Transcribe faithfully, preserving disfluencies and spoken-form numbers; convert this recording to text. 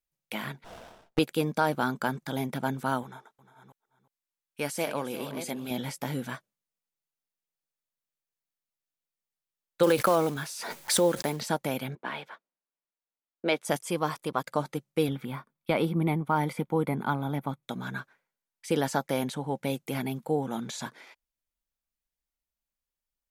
pitkin taivaan kantta lentävän vaunun. Ja se oli ihmisen mielestä hyvä. Tuli kolmas, suurten sateiden päivä. Metsät sivahtivat kohti pilviä ja ihminen vaelsi puiden alla levottomana, sillä sateen suhu peitti hänen kuulonsa